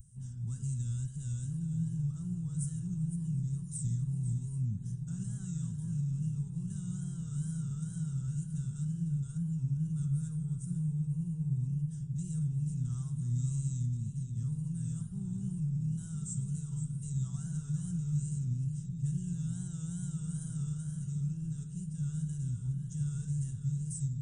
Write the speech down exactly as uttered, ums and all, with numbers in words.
وإذا كانوهم أو وزنوهم يخسرون ألا يظن أولئك أنهم مبعوثون ليوم عظيم يوم يقوم الناس لرب العالمين كلا